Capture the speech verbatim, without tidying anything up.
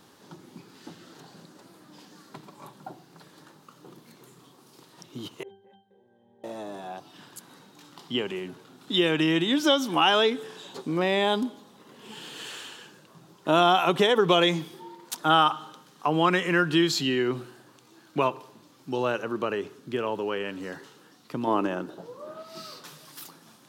Yeah. Yo, dude. Yo, dude. You're so smiley, man. Uh, okay, everybody. Uh, I want to introduce you. Well, we'll let everybody get all the way in here. Come on in.